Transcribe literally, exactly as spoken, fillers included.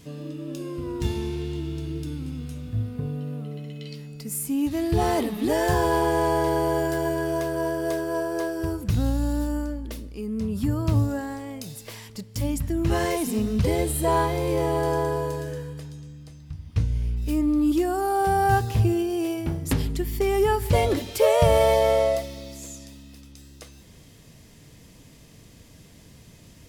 To see the light of love burn in your eyes, to taste the rising desire in your kiss, to feel your fingertips